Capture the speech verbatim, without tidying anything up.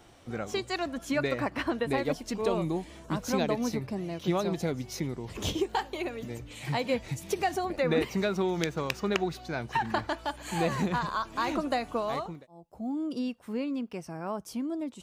실제로도 지역도 네. 가까운데 네, 살고 옆집 싶고. 정도? 아, 위층, 아래층. 너무 좋겠네요. 기왕이면 제가 위층으로. 기왕이면 위층. 네. 아, 이게 층간소음 때문에? 네, 층간소음에서 손해보고 싶진 않거든요. 네. 아, 아, 알콩달콩. 알콩달콩. 어, 공이구일 님께서요. 질문을 주셨습니다.